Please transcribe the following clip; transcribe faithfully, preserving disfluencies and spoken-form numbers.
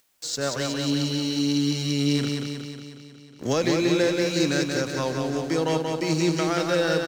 سعير وللذين كفروا بربهم عذاب